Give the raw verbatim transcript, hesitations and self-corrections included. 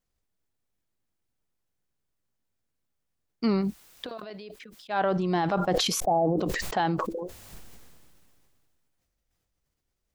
Mm. Tu lo vedi più chiaro di me, vabbè, ci sta, ho avuto più tempo.